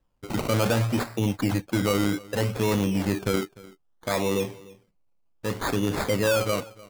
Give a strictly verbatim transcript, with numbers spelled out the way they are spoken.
Sono tanti spunti su cui puoi raggiungere, cavolo, forse questa cosa